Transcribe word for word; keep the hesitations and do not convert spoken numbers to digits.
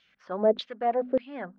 So much the better for him.